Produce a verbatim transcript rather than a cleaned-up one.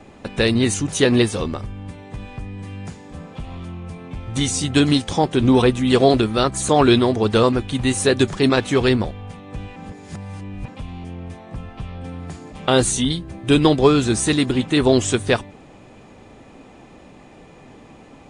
atteignent et soutiennent les hommes. D'ici deux mille trente, nous réduirons de vingt pour cent le nombre d'hommes qui décèdent prématurément. Ainsi, de nombreuses célébrités vont se faire